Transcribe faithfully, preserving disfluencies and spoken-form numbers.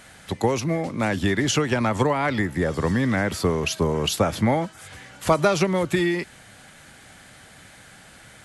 του κόσμου, να γυρίσω για να βρω άλλη διαδρομή, να έρθω στο σταθμό. Φαντάζομαι ότι